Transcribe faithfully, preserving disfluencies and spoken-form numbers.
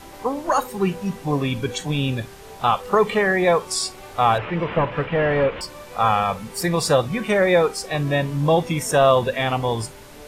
roughly equally between uh, prokaryotes, uh, single-celled prokaryotes, um, single-celled eukaryotes, and then multi-celled animals